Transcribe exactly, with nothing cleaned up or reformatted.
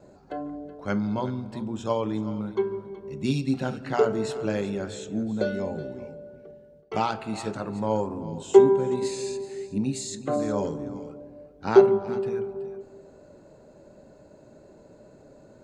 quem montibus olim ed idit Arcadis pleias una Iovi, pacis et armorum superis imisque deorum arbiter